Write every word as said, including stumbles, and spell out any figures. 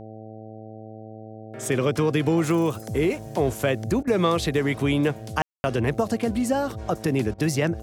C'est le retour des beaux jours et on fête doublement chez Dairy Queen. À l'heure de n'importe quel blizzard, obtenez le deuxième